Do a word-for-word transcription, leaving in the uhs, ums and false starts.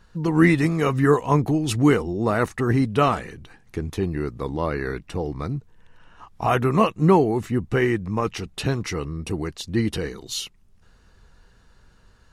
"The reading of your uncle's will after he died," continued the lawyer Tolman. "I do not know if you paid much attention to its details."